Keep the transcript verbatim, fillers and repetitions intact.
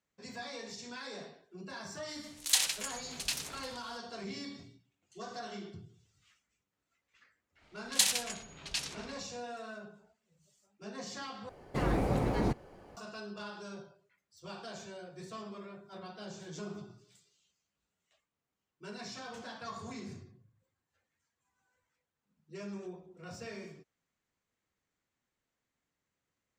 الدفاعية الاجتماعية نتاع السيد راهي قائمة على الترهيب والترغيب. ماناش ماناش ماناش شعب خاصة بعد سبعطاش ديسمبر أربعطاش جنفة. ماناش شعب نتاع تخويف، لأنه رسائل